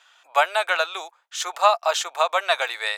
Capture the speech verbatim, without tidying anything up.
ಬಣ್ಣಗಳಲ್ಲೂ ಶುಭ ಅಶುಭ ಬಣ್ಣಗಳಿವೆ.